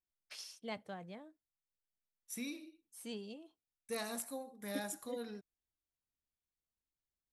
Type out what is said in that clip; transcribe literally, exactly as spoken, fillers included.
¿La toalla? ¿Sí? Sí. ¿Te das con, te das con el